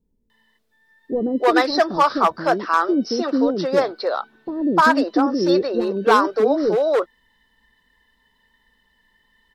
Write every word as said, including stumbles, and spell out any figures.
我们生活好课堂幸福志愿者八里庄西里朗读服务